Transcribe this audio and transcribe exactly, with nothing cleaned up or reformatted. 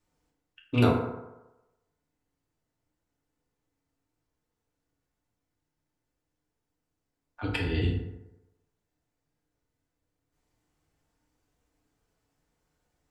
No. Ok.